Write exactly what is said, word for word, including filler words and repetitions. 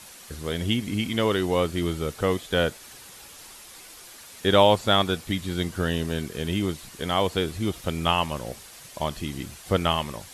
And he, he, you know what he was? He was a coach that it all sounded peaches and cream, and, and he was, and I will say this, he was phenomenal on T V, phenomenal.